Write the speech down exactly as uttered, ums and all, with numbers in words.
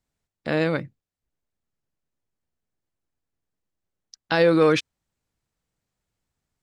É, ué. Aí eu gosto.